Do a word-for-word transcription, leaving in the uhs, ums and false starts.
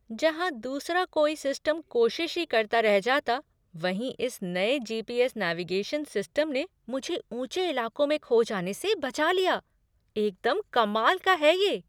जहाँ दूसरा कोई सिस्टम कोशिश ही करता रह जाता, वहीं इस नए G P S navigation system ने मुझे ऊँचे इलाकों में खो जाने से बचा लिया। एकदम कमाल का है ये!